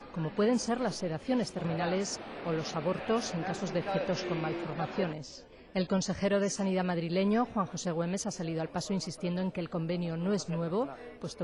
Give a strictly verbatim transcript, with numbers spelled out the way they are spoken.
como pueden ser las sedaciones terminales o los abortos en casos de fetos con malformaciones. El consejero de Sanidad madrileño, Juan José Güemes, ha salido al paso insistiendo en que el convenio no es nuevo, puesto